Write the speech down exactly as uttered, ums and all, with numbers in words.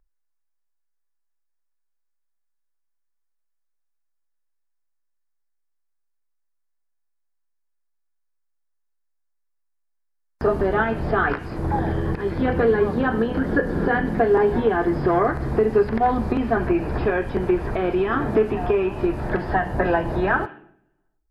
On the right side, Hagia Pelagia means Saint Pelagia Resort. There is a small Byzantine church in this area dedicated to Saint Pelagia.